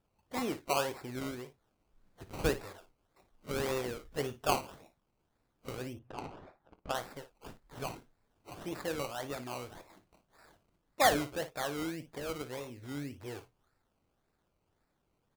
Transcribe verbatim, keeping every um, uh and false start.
en Estados Unidos, etcétera. Eh, el café, rica, paje, no, así se lo va a llamar la gente. País que está intervenido.